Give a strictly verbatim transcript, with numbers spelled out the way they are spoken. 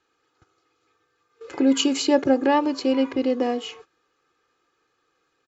включи все программы телепередач